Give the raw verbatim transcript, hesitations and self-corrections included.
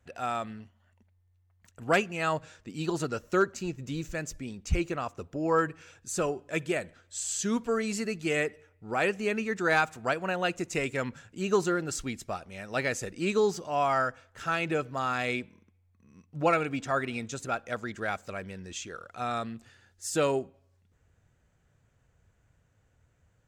Um, right now, the Eagles are the thirteenth defense being taken off the board. So again, super easy to get. Right at the end of your draft, right when I like to take them, Eagles are in the sweet spot, man. Like I said, Eagles are kind of my what I'm going to be targeting in just about every draft that I'm in this year. Um, so